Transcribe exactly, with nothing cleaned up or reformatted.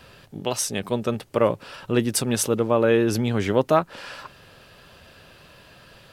vlastně content pro lidi, co mě sledovali z mýho života.